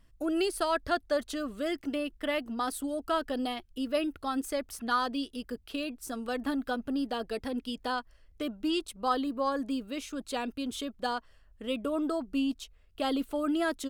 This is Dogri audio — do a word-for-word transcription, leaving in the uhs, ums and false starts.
उन्नी सौ ठत्तर च, विल्क ने क्रेग मासुओका कन्नै इवेंट कान्सेप्ट्स नांऽ दी इक खेढ संवर्धन कंपनी दा गठन कीता ते बीच वालीबाल दी विश्व चैम्पियनशिप दा रेडोंडो बीच, कैलिफोर्निया च